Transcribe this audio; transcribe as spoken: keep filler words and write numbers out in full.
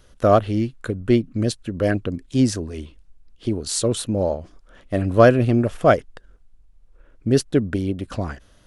thought he could beat Mister Bantam easily, he was so small, and invited him to fight. Mister B declined.